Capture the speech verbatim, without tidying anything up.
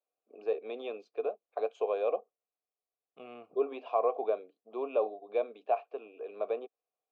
زي minions كده، حاجات صغيرة، إمم. دول بيتحركوا جنبي، دول لو جنبي تحت ال المباني